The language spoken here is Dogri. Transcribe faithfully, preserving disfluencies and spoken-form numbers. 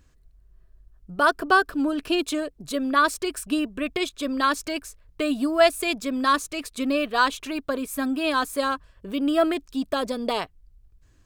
बक्ख बक्ख मुल्खें च, जिमनास्टिक्स गी ब्रिटिश जिमनास्टिक्स ते यूऐस्सए जिमनास्टिक्स जनेह् राश्ट्री परिसंघें आसेआ विनियमित कीता जंदा ऐ।